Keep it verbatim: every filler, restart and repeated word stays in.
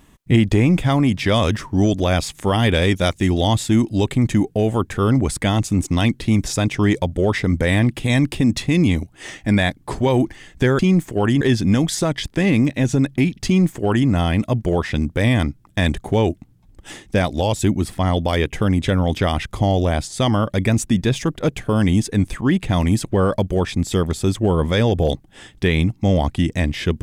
A Dane County judge ruled last Friday that the lawsuit looking to overturn Wisconsin's nineteenth century abortion ban can continue, and that, quote, there eighteen forty is no such thing as an eighteen forty-nine abortion ban, end quote. That lawsuit was filed by Attorney General Josh Kaul last summer against the district attorneys in three counties where abortion services were available: Dane, Milwaukee, and Sheboygan.